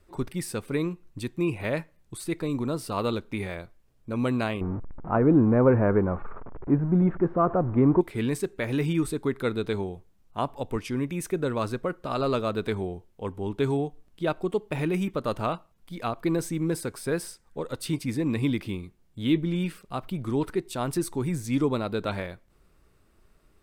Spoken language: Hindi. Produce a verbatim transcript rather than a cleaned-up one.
खुद की सफरिंग जितनी है उससे कई गुना ज़्यादा लगती है। Number nine, I will never have enough. इस बिलीफ के साथ आप गेम को खेलने से पहले ही उसे क्विट कर देते हो। आप अपॉर्चुनिटीज़ के दरवाजे पर ताला लगा देते हो और बोलते हो कि आपको तो पहले ही पता था कि आपके नसीब में सक्सेस और अच्छी चीज़ें नहीं लिखी। ये बिलीफ आपकी ग्रोथ के चांसेस को ही ज़ीरो बना देता है।